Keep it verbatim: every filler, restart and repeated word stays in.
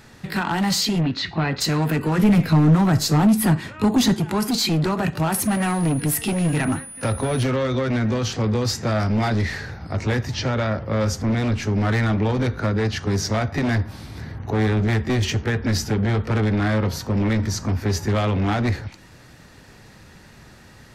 Ana Šimić, koja će ove godine kao nova članica pokušati postići i dobar plasman na olimpijskim igrama. Također ove godine je došlo dosta mlađih atletičara. Spomenut ću Marina Blodeka, dečko iz Slatine, koji je u dvije tisuće petnaestoj bio prvi na Europskom olimpijskom festivalu mladih.